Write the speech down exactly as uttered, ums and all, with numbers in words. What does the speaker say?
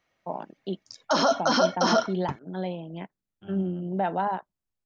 ก่อนอีกสองคนตามมาทีหลังอะไรอย่างเงี้ยอืมแบบว่า